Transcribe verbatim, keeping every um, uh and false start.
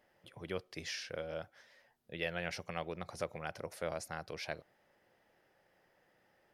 hogy ott is ugye nagyon sokan aggódnak az akkumulátorok felhasználhatósága